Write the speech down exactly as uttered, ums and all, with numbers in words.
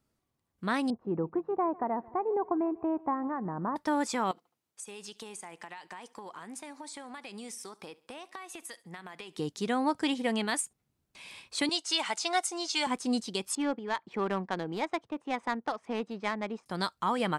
毎日ろくじ台からふたりのコメンテーターが生登場。政治経済から外交安全保障までニュースを徹底解説、生で激論を繰り広げます。初日はちがつにじゅうはちにち月曜日は評論家の宮崎哲也さんと政治ジャーナリストの青山